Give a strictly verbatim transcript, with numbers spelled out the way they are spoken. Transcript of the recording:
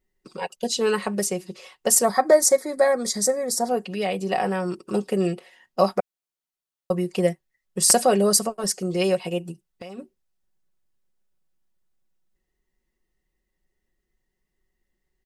ما اعتقدش ان انا حابه اسافر. بس لو حابه اسافر بقى مش هسافر السفر كبير عادي، لا انا ممكن اروح بقى صحابي وكده. مش سفر اللي هو سفر اسكندريه والحاجات دي، فاهم؟